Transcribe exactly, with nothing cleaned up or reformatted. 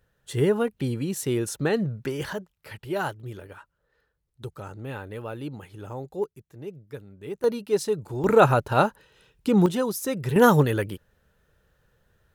मुझे वह TV salesman बेहद घटिया आदमी लगा। दुकान में आने वाली महिलाओं को इतने गंदे तरीके से घूर रहा था कि मुझे उससे घृणा होने लगी।